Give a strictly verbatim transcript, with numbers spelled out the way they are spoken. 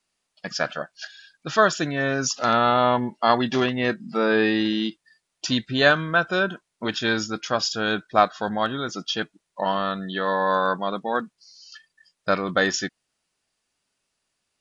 et cetera. The first thing is, um, are we doing it the T P M method, which is the Trusted Platform Module? It's a chip on your motherboard that'll basically